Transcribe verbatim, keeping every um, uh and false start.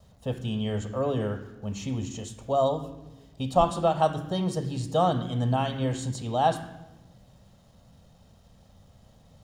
fifteen years earlier when she was just twelve. He talks about how the things that he's done in the nine years since he last